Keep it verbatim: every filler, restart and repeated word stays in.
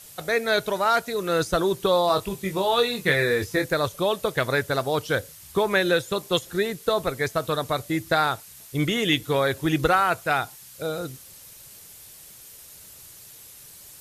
Ben trovati, un saluto a tutti voi che siete all'ascolto, che avrete la voce come il sottoscritto, perché è stata una partita in bilico, equilibrata, eh,